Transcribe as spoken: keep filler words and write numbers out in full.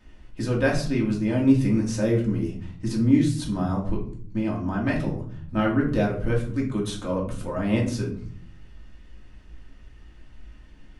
His audacity was the only thing that saved me. His amused smile put me on my mettle, and I ripped out a perfectly good scallop before I answered.